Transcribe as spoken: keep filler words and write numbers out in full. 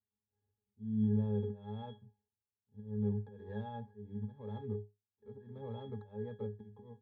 Mm, La verdad, eh, me gustaría seguir mejorando. Quiero seguir mejorando. Cada día practico